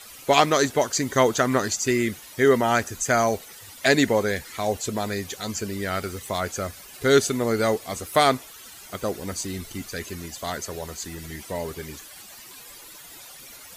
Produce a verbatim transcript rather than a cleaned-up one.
But I'm not his boxing coach, I'm not his team. Who am I to tell anybody how to manage Anthony Yarde as a fighter? Personally though, as a fan, I don't want to see him keep taking these fights. I want to see him move forward in his